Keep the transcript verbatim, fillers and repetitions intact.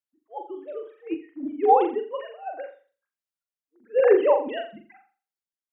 Nossos vinte e seis milhões de toneladas. Grande aumento.